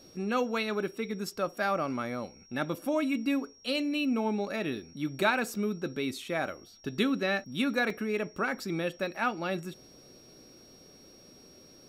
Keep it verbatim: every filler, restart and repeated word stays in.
No way I would have figured this stuff out on my own. Now before you do any normal editing, you gotta smooth the base shadows. To do that, you gotta create a proxy mesh that outlines the